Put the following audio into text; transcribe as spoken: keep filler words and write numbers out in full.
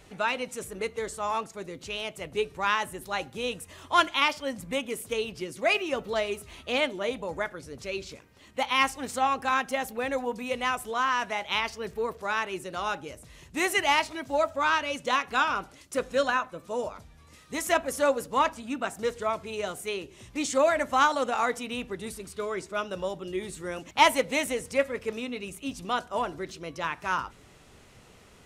Invited to submit their songs for their chance at big prizes like gigs on Ashland's biggest stages, radio plays, and label representation. The Ashland Song Contest winner will be announced live at Ashland Four Fridays in August. Visit ashland four fridays dot com to fill out the form. This episode was brought to you by Smith Strong P L C. Be sure to follow the R T D producing stories from the mobile newsroom as it visits different communities each month on richmond dot com.